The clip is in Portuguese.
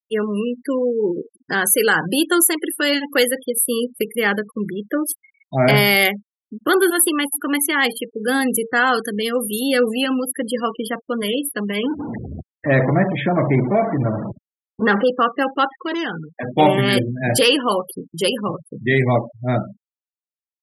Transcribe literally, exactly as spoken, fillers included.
eu muito, ah, sei lá, Beatles sempre foi a coisa que, assim, fui criada com Beatles. Ah, é? É, bandas, assim, mais comerciais, tipo Guns e tal, eu também ouvia. Eu ouvia música de rock japonês também. É, como é que chama? K-pop, não? Não, K-pop é o pop coreano. É pop é, mesmo, é. J-rock, J-rock. J-rock, ah.